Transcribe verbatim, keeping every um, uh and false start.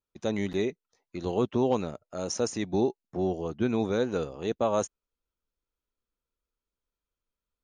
est annulé, il retourne à Sasebo pour de nouvelles réparations.